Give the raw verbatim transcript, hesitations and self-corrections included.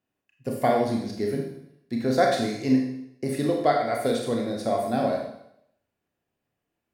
the fouls he was given. Because actually, in if you look back at that first twenty minutes, half an hour,